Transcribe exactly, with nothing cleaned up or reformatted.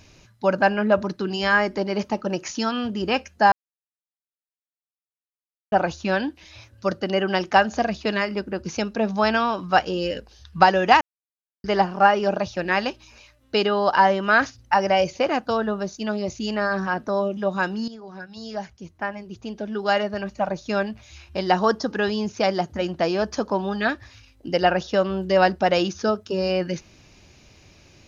por darnos la oportunidad de tener esta conexión directa a la región, por tener un alcance regional. Yo creo que siempre es bueno eh, valorar de las radios regionales, pero además agradecer a todos los vecinos y vecinas, a todos los amigos, amigas que están en distintos lugares de nuestra región, en las ocho provincias, en las treinta y ocho comunas de la región de Valparaíso, que